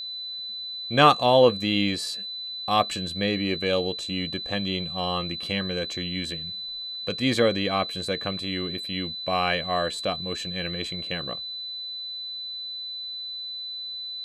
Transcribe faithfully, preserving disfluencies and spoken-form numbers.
not all of these options may be available to you depending on the camera that you're using. But these are the options that come to you if you buy our stop motion animation camera.